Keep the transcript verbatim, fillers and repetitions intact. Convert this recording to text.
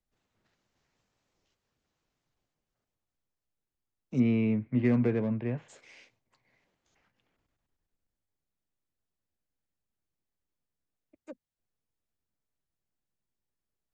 ¿Y, y qué nombre te pondrías?